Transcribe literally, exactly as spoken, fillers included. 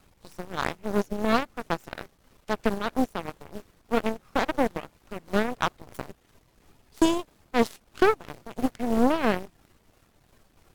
July, who is now Professor Doctor Martin Seligman, wrote an incredible book called Learned Optimism. He has proven that you can learn